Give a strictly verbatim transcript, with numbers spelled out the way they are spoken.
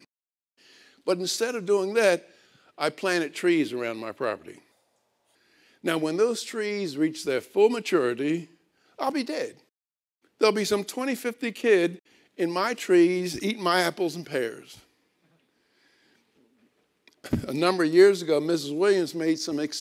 But instead of doing that, I planted trees around my property. Now, when those trees reach their full maturity, I'll be dead. There'll be some twenty, fifty kid in my trees eating my apples and pears. A number of years ago, Missus Williams made some